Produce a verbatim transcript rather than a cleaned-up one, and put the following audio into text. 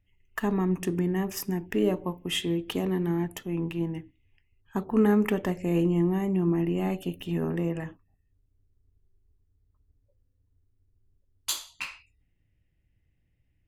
kama mtu binafsi na pia kwa kushirikiana na watu wengine. Hakuna mtu atakayenyang'anywa mali yake kiholela.